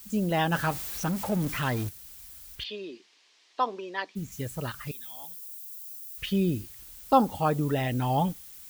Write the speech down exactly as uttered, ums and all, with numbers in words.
จริงแล้วนะครับสังคมไทยพี่ต้องมีหน้าที่เสียสละให้น้องพี่ต้องคอยดูแลน้อง